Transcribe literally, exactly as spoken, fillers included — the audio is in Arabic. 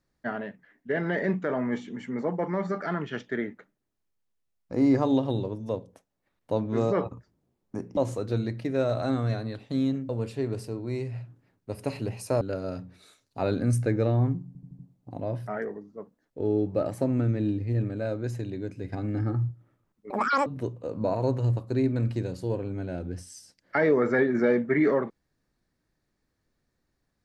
يعني لان انت لو مش مش مظبط نفسك انا مش هشتريك. اي هلا هلا بالضبط. طب آه، بالظبط. خلاص أجل كذا، أنا يعني الحين أول شيء بسويه بفتح لي حساب على على الإنستغرام، عرفت؟ ايوه بالظبط. وبأصمم اللي هي الملابس اللي قلت لك عنها. بالظبط. بعرض بعرضها تقريبا كذا صور الملابس. ايوه زي زي بري اوردر.